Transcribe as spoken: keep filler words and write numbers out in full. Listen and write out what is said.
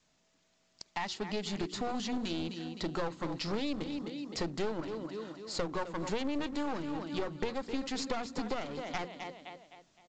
Ashford gives you the tools you need to go from dreaming to doing. So go from dreaming to doing. Your bigger future starts today at